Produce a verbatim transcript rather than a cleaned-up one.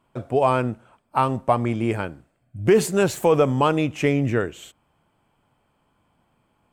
Tagpuan ang pamilihan. Business for the money changers.